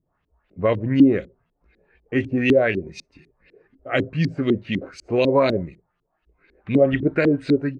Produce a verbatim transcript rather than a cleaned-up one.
вовне эти реальности, описывать их словами. Но они пытаются это